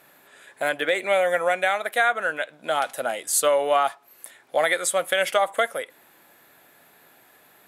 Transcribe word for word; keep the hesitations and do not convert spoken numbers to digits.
And I'm debating whether I'm going to run down to the cabin or not tonight. So uh, I want to get this one finished off quickly.